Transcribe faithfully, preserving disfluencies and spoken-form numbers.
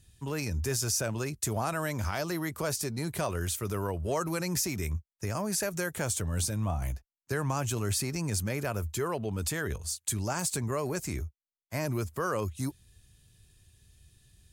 and disassembly to honoring highly requested new colors for their award-winning seating, they always have their customers in mind. Their modular seating is made out of durable materials to last and grow with you. And with Burrow, you